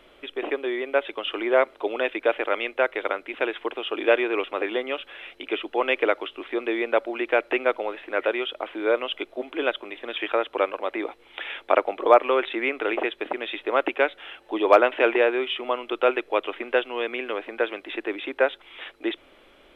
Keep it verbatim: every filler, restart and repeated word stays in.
La inspección de vivienda se consolida como una eficaz herramienta que garantiza el esfuerzo solidario de los madrileños y que supone que la construcción de vivienda pública tenga como destinatarios a ciudadanos que cumplen las condiciones fijadas por la normativa. Para comprobarlo, el SIVIN realiza inspecciones sistemáticas, cuyo balance al día de hoy suman un total de cuatrocientas nueve mil novecientas veintisiete visitas de